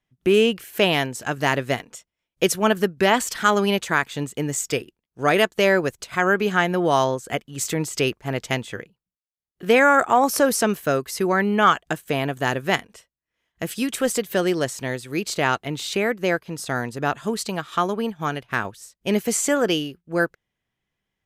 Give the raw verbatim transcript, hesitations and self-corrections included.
big fans of that event. It's one of the best Halloween attractions in the state, right up there with Terror Behind the Walls at Eastern State Penitentiary. There are also some folks who are not a fan of that event. A few Twisted Philly listeners reached out and shared their concerns about hosting a Halloween haunted house in a facility where